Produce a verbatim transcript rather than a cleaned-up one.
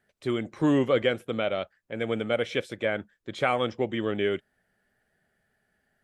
to improve against the meta. And then when the meta shifts again, the challenge will be renewed.